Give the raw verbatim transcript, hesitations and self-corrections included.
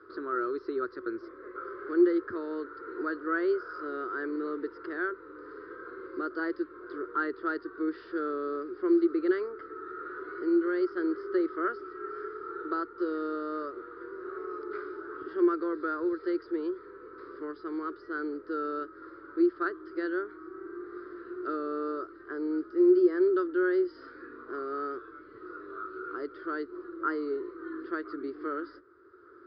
Tomorrow, we see what happens. When they called wet race, uh, I'm a little bit scared, but I, to tr I try to push uh, from the beginning in the race and stay first. But uh, Shoma Gorba overtakes me for some laps, and uh, we fight together. Uh, and in the end of the race, uh, I try I try to be first.